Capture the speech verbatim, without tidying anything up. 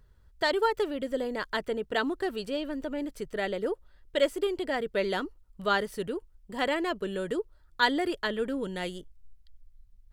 తరువాత విడుదలైన అతని ప్రముఖ విజయవంతమైన చిత్రాలలో ప్రెసిడెంట్ గారి పెళ్ళాం, వారసుడు, ఘరానా బుల్లోడు, అల్లరి అల్లుడు ఉన్నాయి.